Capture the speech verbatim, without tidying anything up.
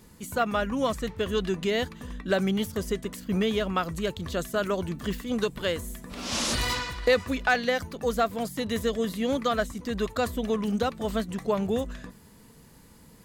Issa Malou, en cette période de guerre, la ministre s'est exprimée hier mardi à Kinshasa lors du briefing de presse. Et puis alerte aux avancées des érosions dans la cité de Kasongolunda, province du Kwango.